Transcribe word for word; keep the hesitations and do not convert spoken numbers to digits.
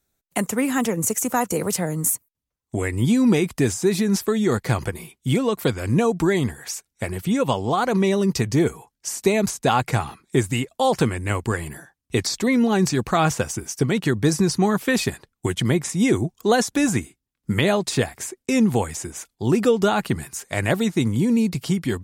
and three sixty-five day returns. When you make decisions for your company, you look for the no-brainers. And if you have a lot of mailing to do, Stamps dot com is the ultimate no-brainer. It streamlines your processes to make your business more efficient, which makes you less busy. Mail checks, invoices, legal documents, and everything you need to keep your